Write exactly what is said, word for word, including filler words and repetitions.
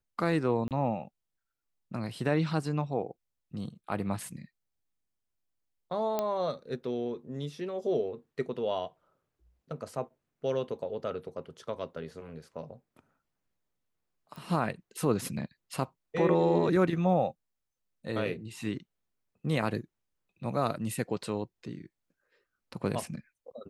北海道の、なんか左端の方にありますね。ああ、えっと、西の方ってことは、なんか札幌とか小樽とかと近かったりするんですか？はい、そうですね。札幌よええ、りも、えーはい。西にあるのがニセコ町っていうとこであ、すね。